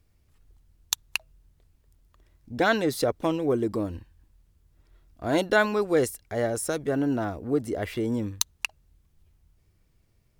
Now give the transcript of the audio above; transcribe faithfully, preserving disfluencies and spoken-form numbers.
Ghana suapɔn wɔ Legon. Ɔyɛdan West ayaresabea no na wodi ahwɛnyim.